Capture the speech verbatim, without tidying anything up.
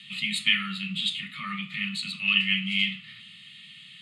A few spares and just your cargo pants is all you're going to need.